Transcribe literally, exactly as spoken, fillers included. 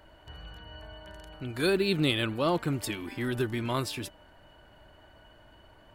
Good evening and welcome to Here There Be Monsters